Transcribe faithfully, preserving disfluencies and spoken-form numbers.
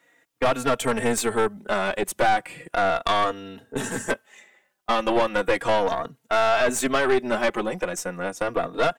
God does not turn his or her uh, its back uh, on on the one that they call on. Uh, as you might read in the hyperlink that I sent last time, blah, blah, blah.